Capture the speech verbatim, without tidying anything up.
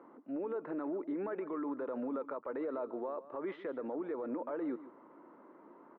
ಮೂಲಧನವು ಇಮ್ಮಡಿಗೊಳ್ಳುವುದರ ಮೂಲಕ ಪಡೆಯಲಾಗುವ ಭವಿಷ್ಯದ ಮೌಲ್ಯವನ್ನು ಅಳೆಯುತ್ತದೆ.